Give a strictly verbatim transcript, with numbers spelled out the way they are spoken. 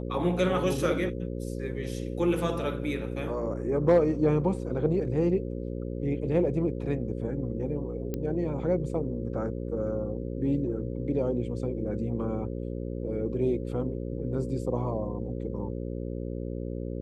او ممكن انا اخش اجيب بس مش كل فتره كبيره، فاهم؟ اه يا با- يعني بص، الاغاني اللي هي اللي هي القديمه الترند، فاهم يعني. يعني حاجات مثلا بتاعت آه، بيلي بيلي ايليش مثلا القديمه، آه، دريك، فاهم. الناس دي صراحه ممكن اه